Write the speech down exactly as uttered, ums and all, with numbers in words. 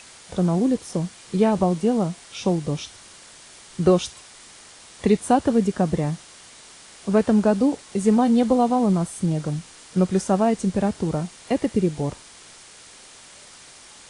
На улицу, я обалдела, шел дождь. Дождь. тридцатого декабря. В этом году зима не баловала нас снегом, но плюсовая температура – это перебор.